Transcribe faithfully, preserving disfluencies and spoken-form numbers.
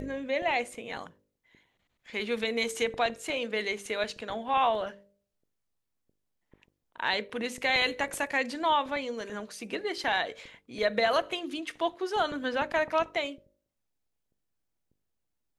não envelhecem ela. Rejuvenescer pode ser, envelhecer eu acho que não rola. Aí por isso que a Ellie tá com essa cara de nova ainda, eles não conseguiram deixar. E a Bella tem vinte e poucos anos, mas olha a cara que ela tem.